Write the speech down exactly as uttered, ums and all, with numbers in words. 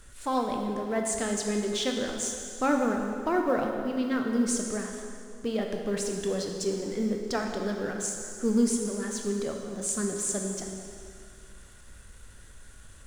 Falling, and the red skies rend and shiver us. Barbara, Barbara, we may not loose a breath. Be at the bursting doors of doom, and in the dark deliver us, who loosen the last window on the son of sudden death.